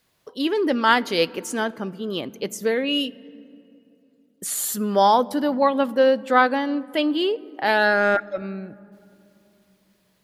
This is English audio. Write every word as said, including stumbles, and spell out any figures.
Even the magic, it's not convenient. It's very small to the world of the dragon thingy. Um,